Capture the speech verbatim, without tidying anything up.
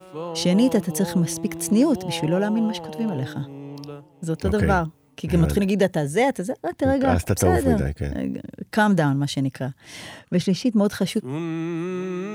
שנית, אתה צריך מספיק צניעות בשביל לא להאמין מה שכותבים עליך. זה אותו דבר. כי גם מתחיל להגיד, אתה זה, אתה זה, אתה רגע, בסדר. calm down, מה שנקרא. ושלישית, מאוד חשוב.